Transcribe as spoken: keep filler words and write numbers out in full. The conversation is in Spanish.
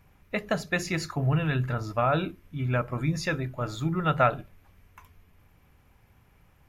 Esta especie es común en el Transvaal y la provincia de KwaZulu-Natal.